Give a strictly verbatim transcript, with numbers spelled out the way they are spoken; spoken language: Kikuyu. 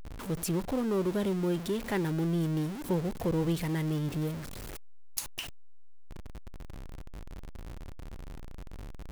gũtigũkorwo na ũrugarĩ mũingĩ kana mũnini, ũgũkorwo wĩigananĩirie.